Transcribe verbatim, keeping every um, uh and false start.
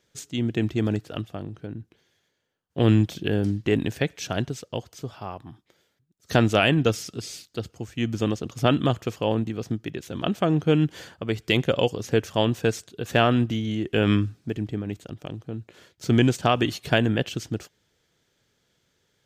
die mit dem Thema nichts anfangen können. Und ähm, den Effekt scheint es auch zu haben. Es kann sein, dass es das Profil besonders interessant macht für Frauen, die was mit B D S M anfangen können, aber ich denke auch, es hält Frauen fest, fern, die ähm, mit dem Thema nichts anfangen können. Zumindest habe ich keine Matches mit